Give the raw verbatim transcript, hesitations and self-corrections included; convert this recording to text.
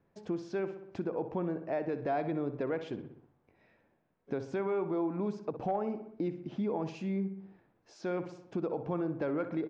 to serve to the opponent at the diagonal direction. The server will lose a point if he or she serves to the opponent directly